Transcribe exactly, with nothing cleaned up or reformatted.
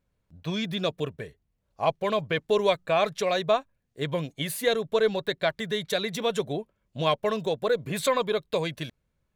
ଦୁଇ ଦିନ ପୂର୍ବେ, ଆପଣ ବେପରୁଆ କାର୍ ଚଳାଇବା ଏବଂ ଇ.ସି.ଆର୍. ଉପରେ ମୋତେ କାଟି ଦେଇ ଚାଲିଯିବା ଯୋଗୁଁ ମୁଁ ଆପଣଙ୍କ ଉପରେ ଭୀଷଣ ବିରକ୍ତ ହୋଇଥିଲି।